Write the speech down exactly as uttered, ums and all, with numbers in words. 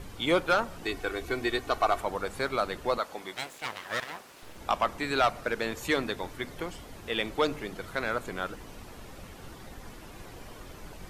y otra de intervención directa para favorecer la adecuada convivencia a partir de la prevención de conflictos, el encuentro intergeneracional